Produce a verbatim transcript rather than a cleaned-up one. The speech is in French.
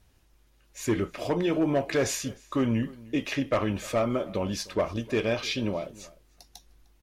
C'est le premier roman classique connu écrit par une femme dans l'histoire littéraire chinoise.